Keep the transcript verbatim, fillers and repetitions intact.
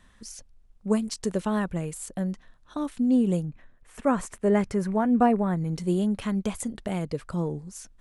went to the fireplace and, half kneeling, thrust the letters one by one into the incandescent bed of coals.